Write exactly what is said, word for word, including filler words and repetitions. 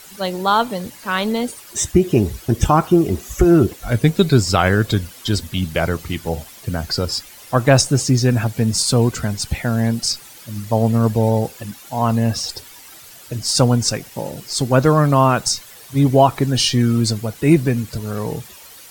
like love and kindness. Speaking and talking and food. I think the desire to just be better people connects us. Our guests this season have been so transparent and vulnerable and honest and so insightful. So whether or not we walk in the shoes of what they've been through,